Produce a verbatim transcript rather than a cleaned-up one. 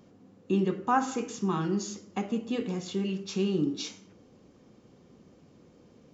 in the past six months attitude has really changed.